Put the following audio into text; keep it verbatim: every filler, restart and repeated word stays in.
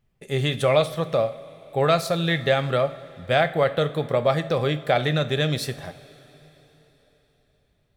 ଏହି ଜଳସ୍ରୋତ କୋଡାସଲ୍ଲି ଡ୍ୟାମ୍‌ର ବ୍ୟାକ୍‌ୱାଟର୍‌କୁ ପ୍ରବାହିତ ହୋଇ କାଲି ନଦୀରେ ମିଶିଥାଏ ।